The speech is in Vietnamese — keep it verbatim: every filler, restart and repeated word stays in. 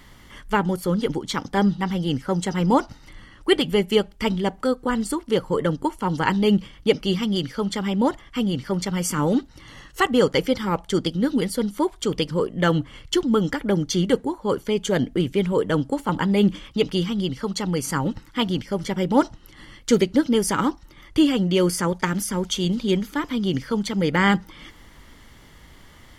Và một số nhiệm vụ trọng tâm năm hai nghìn không trăm hai mươi mốt. Quyết định về việc thành lập cơ quan giúp việc Hội đồng Quốc phòng và An ninh nhiệm kỳ hai nghìn không trăm hai mươi mốt đến hai nghìn không trăm hai mươi sáu. Phát biểu tại phiên họp, Chủ tịch nước Nguyễn Xuân Phúc, Chủ tịch Hội đồng, chúc mừng các đồng chí được Quốc hội phê chuẩn Ủy viên Hội đồng Quốc phòng An ninh nhiệm kỳ hai nghìn không trăm mười sáu đến hai nghìn không trăm hai mươi mốt. Chủ tịch nước nêu rõ, thi hành Điều sáu tám sáu chín Hiến pháp hai nghìn không trăm mười ba,